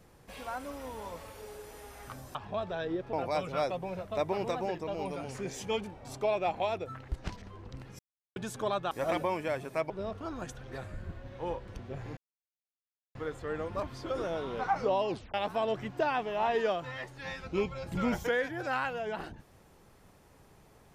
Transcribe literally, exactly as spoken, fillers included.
Lá no... A roda aí é pra... Bom, tá, bom, já, tá bom, já tá, tá bom, tá bom, tá bom, tá bom. Se não de escola da roda... De escola da... Já tá bom, já, já tá bom. Não, pra nós, tá ligado? Ô, o compressor não tá funcionando, velho. Ó, os caras falaram que tá, velho. Aí, ó. Não, não sei de nada,